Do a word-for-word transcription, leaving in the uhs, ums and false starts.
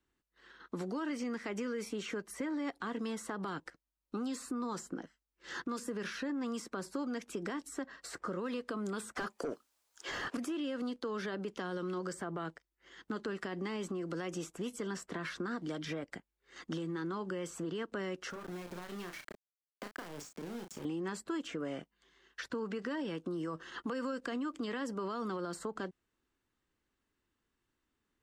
В городе находилась еще целая армия собак, несносных, но совершенно не способных тягаться с кроликом на скаку. В деревне тоже обитало много собак, но только одна из них была действительно страшна для Джека. Длинноногая, свирепая черная дворняжка, такая стремительная и настойчивая, что, убегая от нее, боевой конек не раз бывал на волосок от